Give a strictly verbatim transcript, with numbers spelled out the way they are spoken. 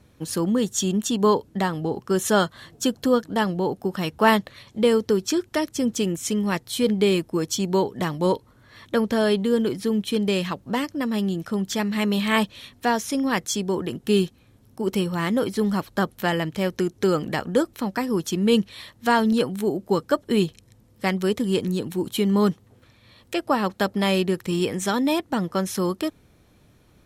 Số mười chín chi bộ, đảng bộ cơ sở trực thuộc Đảng bộ Cục Hải quan đều tổ chức các chương trình sinh hoạt chuyên đề của chi bộ đảng bộ, đồng thời đưa nội dung chuyên đề học Bác năm hai nghìn không trăm hai mươi hai vào sinh hoạt chi bộ định kỳ, cụ thể hóa nội dung học tập và làm theo tư tưởng đạo đức phong cách Hồ Chí Minh vào nhiệm vụ của cấp ủy, gắn với thực hiện nhiệm vụ chuyên môn. Kết quả học tập này được thể hiện rõ nét bằng con số kết